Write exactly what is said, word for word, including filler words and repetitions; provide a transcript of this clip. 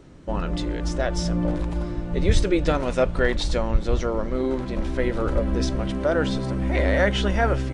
want him to. It's that simple. It used to be done with upgrade stones. Those are removed in favor of this much better system. Hey, I actually have a few.